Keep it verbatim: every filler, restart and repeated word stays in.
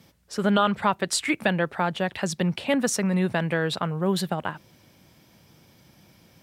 So the nonprofit Street Vendor Project has been canvassing the new vendors on Roosevelt Avenue.